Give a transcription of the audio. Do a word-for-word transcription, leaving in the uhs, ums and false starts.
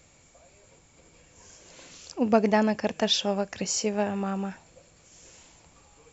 у богдана карташова красивая мама